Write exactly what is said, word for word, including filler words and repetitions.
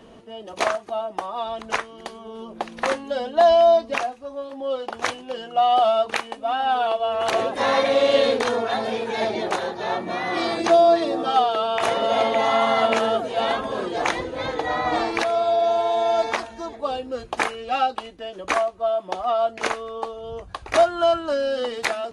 They no go manu. Le le jago mo le la vi baba. Tare no ani le baba. Yo ima. Ya mo ya. Yo tu pai me ya gi te no go manu. Le le